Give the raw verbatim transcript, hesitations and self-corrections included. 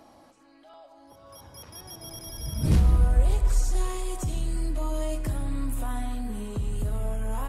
You're exciting, boy, come find me. You're